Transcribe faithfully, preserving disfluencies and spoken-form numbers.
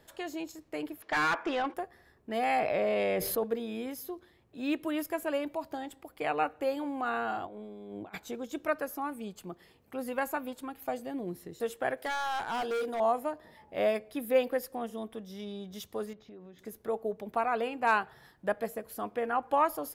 Acho que a gente tem que ficar atenta, né, é, sobre isso, e por isso que essa lei é importante, porque ela tem uma, um artigo de proteção à vítima, inclusive essa vítima que faz denúncias. Eu espero que a, a lei nova, é, que vem com esse conjunto de dispositivos que se preocupam para além da, da persecução penal, possa